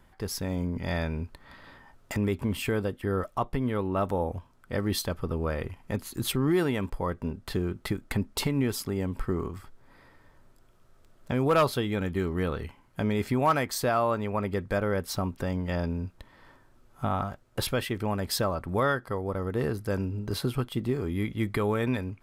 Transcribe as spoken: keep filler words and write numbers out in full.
practicing and and making sure that you're upping your level every step of the way. It's it's really important to to continuously improve. I mean, what else are you going to do, really? I mean, if you want to excel and you want to get better at something, and uh, especially if you want to excel at work or whatever it is, then this is what you do. You you go in and